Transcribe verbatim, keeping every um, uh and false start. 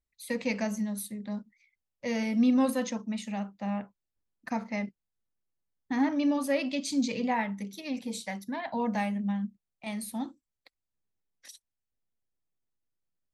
Söke gazinosuydu. Ee, Mimoza çok meşhur hatta, kafe. Aha, Mimoza'ya geçince ilerideki ilk işletme, oradaydım ben en son.